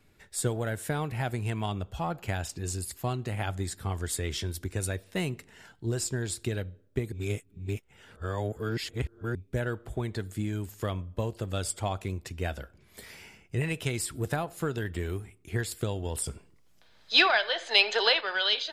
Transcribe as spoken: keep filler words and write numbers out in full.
So what I found having him on the podcast is it's fun to have these conversations because I think listeners get a big, better point of view from both of us talking together. In any case, without further ado, here's Phil Wilson. You are listening to Labor Relations.